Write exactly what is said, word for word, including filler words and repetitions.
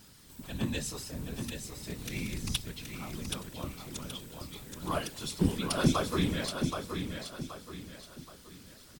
And then this will send this, this will send these, but you probably don't want to. Right, just a little bit. As I breathe, as I breathe, as I breathe.